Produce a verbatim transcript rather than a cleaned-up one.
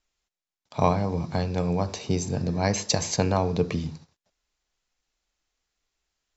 However, I know what his advice just now would be.